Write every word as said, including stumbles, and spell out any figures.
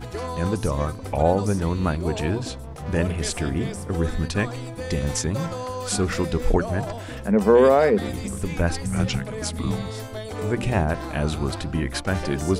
and the dog all the known languages, then history, arithmetic, dancing, social deportment, and a variety of the best magic and spells. The cat, as was to be expected, was